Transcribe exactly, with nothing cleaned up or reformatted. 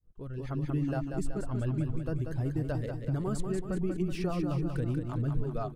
और अल्हम्दुलिल्लाह इस पर अमल भी होता दिखाई देता है। नमाज प्लेट पर भी इंशाअल्लाह करीम अमल होगा।